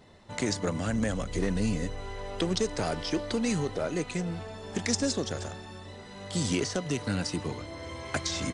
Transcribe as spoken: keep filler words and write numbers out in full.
कि इस ब्रह्मांड में हम अकेले नहीं हैं, तो मुझे ताज्जुब तो नहीं होता, लेकिन फिर किसने सोचा था कि ये सब देखना नसीब होगा। अच्छी